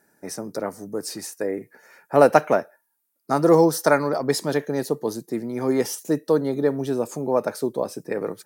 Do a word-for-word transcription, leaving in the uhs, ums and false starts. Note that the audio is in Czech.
nejsem teda vůbec jistý. Hele, takhle, na druhou stranu, aby jsme řekli něco pozitivního, jestli to někde může zafungovat, tak jsou to asi ty evropské